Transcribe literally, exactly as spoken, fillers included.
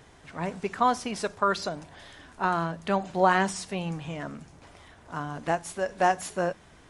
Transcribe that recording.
right? Because he's a person, uh, don't blaspheme him. Uh, that's the that's the